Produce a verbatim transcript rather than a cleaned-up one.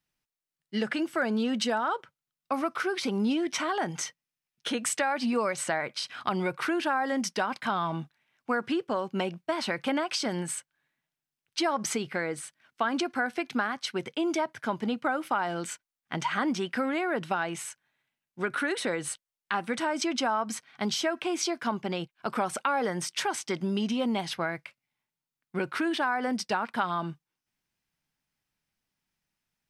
Looking for a new job? Or recruiting new talent? Kickstart your search on recruit ireland dot com, where people make better connections. Job seekers, find your perfect match with in-depth company profiles and handy career advice. Recruiters, advertise your jobs and showcase your company across Ireland's trusted media network. recruit ireland dot com